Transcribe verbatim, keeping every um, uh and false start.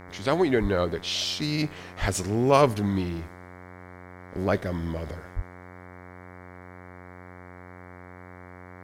She says, I want you to know that she has loved me like a mother.